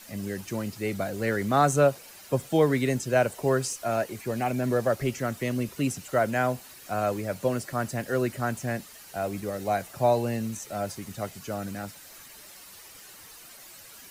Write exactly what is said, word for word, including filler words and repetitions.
and we are joined today by Larry Mazza. Before we get into that, of course, uh, if you are not a member of our Patreon family, please subscribe now. Uh, we have bonus content, early content. Uh, we do our live call-ins, uh, so you can talk to John and ask.